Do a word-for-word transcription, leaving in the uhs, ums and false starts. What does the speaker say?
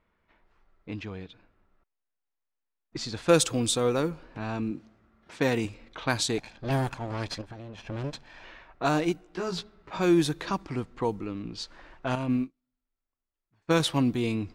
Enjoy it. This is a first horn solo, um, fairly classic lyrical writing for the instrument. Uh, it does pose a couple of problems. Um, the first one being